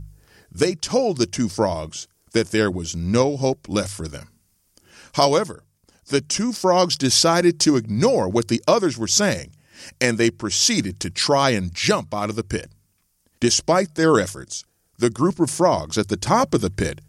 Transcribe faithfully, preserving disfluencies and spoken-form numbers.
They told the two frogs that there was no hope left for them. However, the two frogs decided to ignore what the others were saying, and they proceeded to try and jump out of the pit. Despite their efforts, the group of frogs at the top of the pit